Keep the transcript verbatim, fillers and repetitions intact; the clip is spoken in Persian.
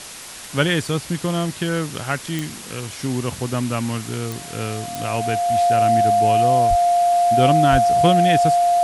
ولی احساس میکنم که هرچی شعور خودم در مورد روابط بیشترم میره بالا، دارم نز... خودم اینه احساس